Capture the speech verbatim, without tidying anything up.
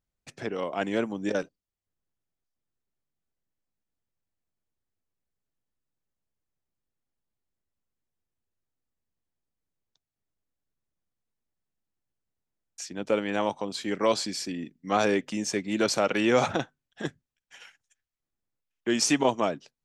pero a nivel mundial. Si no terminamos con cirrosis y más de quince kilos arriba, lo hicimos mal.